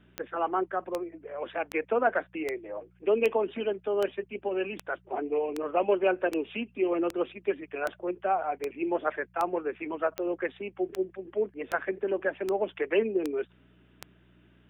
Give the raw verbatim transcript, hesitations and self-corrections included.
de Salamanca, o sea, de toda Castilla y León. ¿Dónde consiguen todo ese tipo de listas? Cuando nos damos de alta en un sitio o en otros sitios y te das cuenta, decimos, aceptamos, decimos a todo que sí, pum, pum, pum, pum, y esa gente lo que hace luego es que venden nuestro